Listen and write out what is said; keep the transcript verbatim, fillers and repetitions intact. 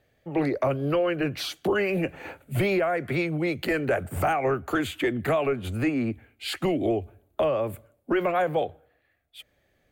Anointed spring V I P weekend at Valor Christian College, the school of revival.